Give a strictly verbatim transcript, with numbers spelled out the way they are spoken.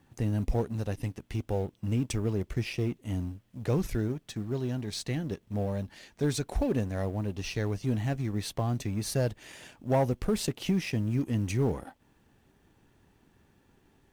something important that I think that people need to really appreciate and go through to really understand it more. And there's a quote in there I wanted to share with you and have you respond to. You said, while the persecution you endure